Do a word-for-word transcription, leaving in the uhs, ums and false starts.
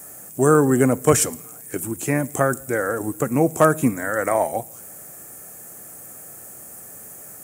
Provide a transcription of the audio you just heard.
where are we going to push them? If we can't park there, if we put no parking there at all,